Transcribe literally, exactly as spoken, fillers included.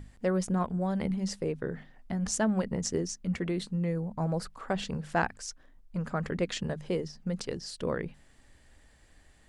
There was not one in his favor, and some witnesses introduced new, almost crushing facts in contradiction of his, Mitya's, story.